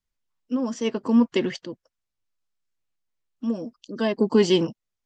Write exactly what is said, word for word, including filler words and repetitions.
の性格を持ってる人も外国人